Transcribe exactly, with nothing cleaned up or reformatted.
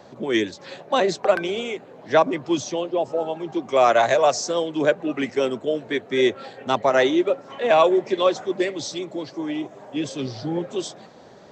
com eles. Mas, para mim, já me posiciono de uma forma muito clara. A relação do republicano com o P P na Paraíba é algo que nós podemos, sim, construir isso juntos